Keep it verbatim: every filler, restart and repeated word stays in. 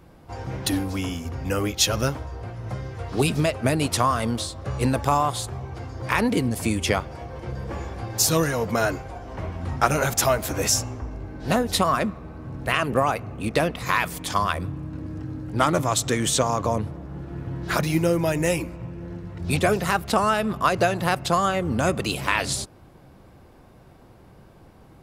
Do we know each other? We've met many times, in the past and in the future. Sorry, old man. I don't have time for this. No time? Damn right, you don't have time. None of us do, Sargon. How do you know my name? You don't have time, I don't have time, nobody has.